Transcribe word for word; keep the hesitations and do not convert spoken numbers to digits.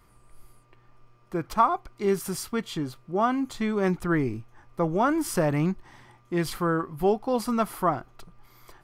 The top is the switches one, two, and three. The one setting is for vocals in the front.